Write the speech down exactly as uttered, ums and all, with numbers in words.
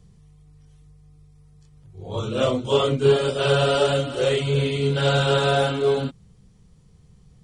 ولقد آتينا